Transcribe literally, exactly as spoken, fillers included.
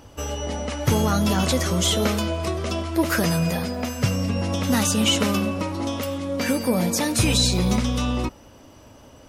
国王摇着头说，不可能的。那仙说，如果将巨石